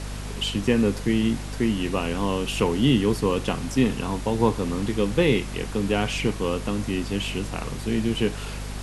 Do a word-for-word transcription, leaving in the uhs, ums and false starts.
时间的推推移吧，然后手艺有所长进，然后包括可能这个味也更加适合当地一些食材了，所以就是